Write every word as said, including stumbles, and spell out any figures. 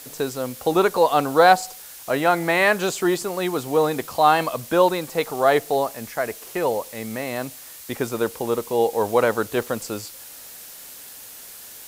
Political unrest. A young man just recently was willing to climb a building, take a rifle, and try to kill a man because of their political or whatever differences.